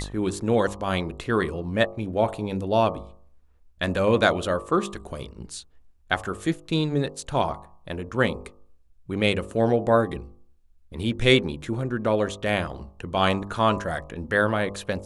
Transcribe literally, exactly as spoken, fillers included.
who was north buying material, met me walking in the lobby. And though that was our first acquaintance, after fifteen minutes talk and a drink, we made a formal bargain, and he paid me two hundred dollars down to bind the contract and bear my expenses.